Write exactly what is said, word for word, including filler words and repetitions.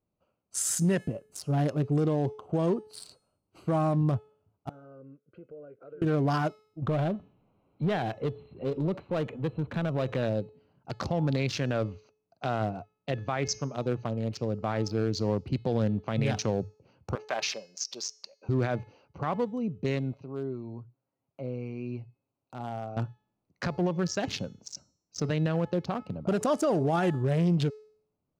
snippets, right? Like little quotes from um, people like other. Either a lot. Go ahead. Yeah, it's it looks like this is kind of like a a culmination of uh, advice from other financial advisors or people in financial yeah. professions, just who have probably been through a uh, couple of recessions, so they know what they're talking about. But it's also a wide range of